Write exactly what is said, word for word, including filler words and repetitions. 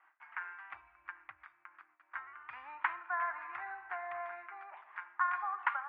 Thinking about you, baby. I'm on fire.